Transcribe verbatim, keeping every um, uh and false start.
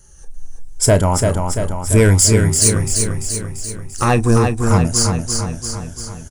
said Otto, very seriously. I will promise.